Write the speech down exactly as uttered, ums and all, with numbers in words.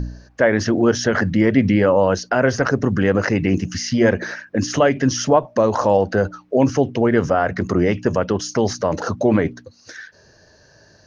tydens 'n oorsig deur die D A is ernstige probleme geïdentifiseer, insluitend swak bougehalte, onvoltooide werk en projekte wat tot stilstand gekom het.